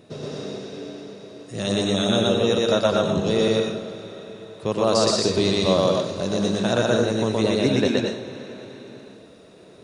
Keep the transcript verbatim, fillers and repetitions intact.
يعني معناه غير قلم غير كراسة كبيرة، هذه الحالة التي يكون فيها ذلة